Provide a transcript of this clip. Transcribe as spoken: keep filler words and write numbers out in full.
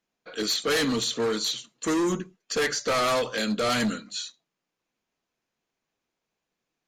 is famous for its food, textile and diamonds.